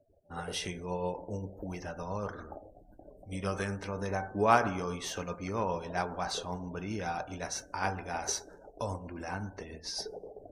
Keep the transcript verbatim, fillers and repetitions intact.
Llegó un cuidador, miró dentro del acuario y solo vio el agua sombría y las algas ondulantes.